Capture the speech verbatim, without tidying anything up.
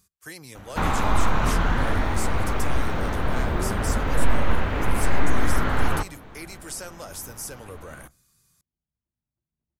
premium luggage options, soft-Italian leather bags, and so much more. And it's all priced fifty to eighty percent less than similar brands.